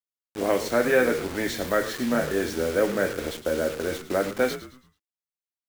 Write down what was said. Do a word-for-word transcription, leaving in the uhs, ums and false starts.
L'alçària de cornisa màxima és de deu metres per a tres plantes